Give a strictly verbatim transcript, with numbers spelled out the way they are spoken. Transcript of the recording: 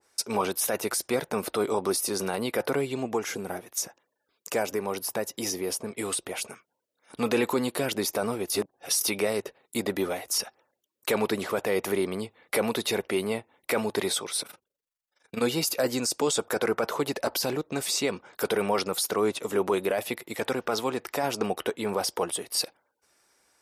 сможет стать экспертом в той области знаний, которая ему больше нравится. Каждый может стать известным и успешным. Но далеко не каждый становится, достигает и добивается. Кому-то не хватает времени, кому-то терпения, кому-то ресурсов. Но есть один способ, который подходит абсолютно всем, который можно встроить в любой график и который позволит каждому, кто им воспользуется.